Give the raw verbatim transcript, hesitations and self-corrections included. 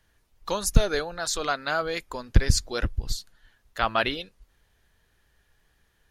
Consta de una sola nave con tres cuerpos: camarín,